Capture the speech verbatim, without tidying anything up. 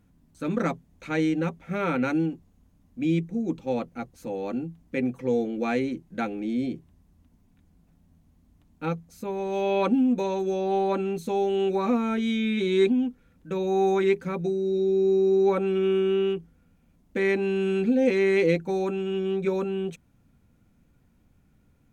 สำหรับไทยนับห้านั้นมีผู้ถอดอักษรเป็นโครงไว้ดังนี้อักษรบวรทรงไว้โดยขบวนเป็นเลขกลยนต์